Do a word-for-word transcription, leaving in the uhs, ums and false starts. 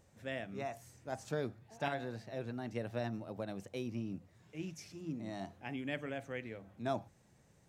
F M. Yes, that's true. Started out in ninety-eight F M when I was eighteen. eighteen? Yeah. And you never left radio? No.